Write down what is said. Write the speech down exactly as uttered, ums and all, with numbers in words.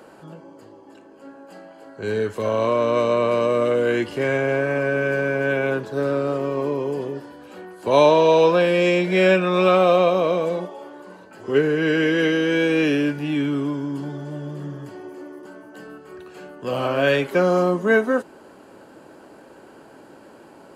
If I can't help falling in love with you, like a river